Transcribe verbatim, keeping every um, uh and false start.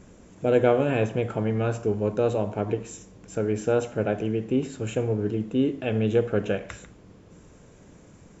but the government has made commitments to voters on public services productivity social mobility and major projects